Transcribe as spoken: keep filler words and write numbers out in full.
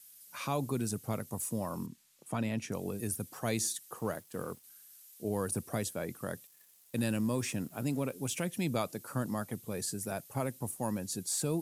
how good does a product perform financial? Is the price correct or or is the price value correct? And then emotion. I think what what strikes me about the current marketplace is that product performance, it's so